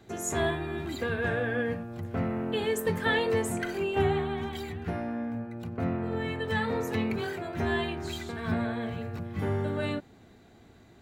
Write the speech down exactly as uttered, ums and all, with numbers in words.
December is the kindness of the air. The way the bells ring and the lights shine. The way